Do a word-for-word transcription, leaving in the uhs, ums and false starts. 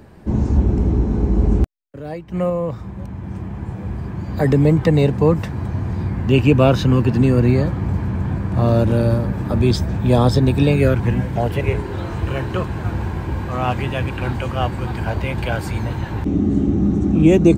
Right no Edmonton airport. देखिए बाहर snow कितनी हो रही है और अभी यहाँ से निकलेंगे और फिर पहुँचेंगे टोरंटो और आगे जाके टोरंटो का आपको दिखाते हैं क्या सीन है। ये देख